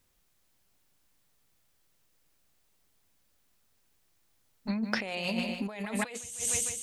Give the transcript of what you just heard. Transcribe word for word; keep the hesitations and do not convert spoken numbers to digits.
Ok, bueno, pues